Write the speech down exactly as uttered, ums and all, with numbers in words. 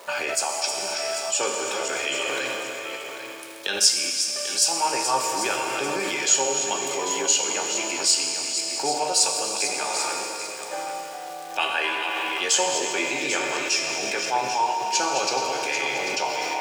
係集中，所以佢推佢起佢哋。因此，撒瑪利亞婦人對於耶穌問佢要水飲呢件事，佢覺得十分驚訝。但係耶穌冇被呢啲人民傳統嘅框框障礙咗佢嘅工作。